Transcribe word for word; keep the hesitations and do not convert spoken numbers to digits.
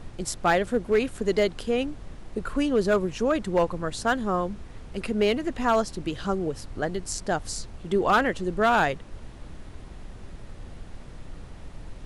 In spite of her grief for the dead king, the queen was overjoyed to welcome her son home, and commanded the palace to be hung with splendid stuffs to do honor to the bride.